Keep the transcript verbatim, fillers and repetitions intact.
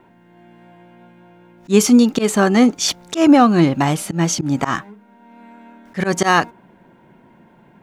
예수님께서는 십계명을 말씀하십니다. 그러자